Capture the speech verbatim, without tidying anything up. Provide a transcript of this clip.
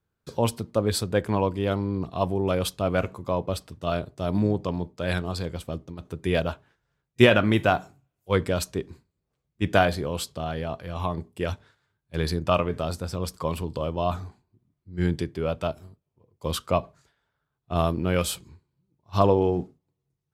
ostettavissa teknologian avulla jostain verkkokaupasta tai, tai muuta, mutta eihän asiakas välttämättä tiedä, tiedä mitä oikeasti pitäisi ostaa ja, ja hankkia. Eli siinä tarvitaan sitä sellaista konsultoivaa myyntityötä, koska no jos haluaa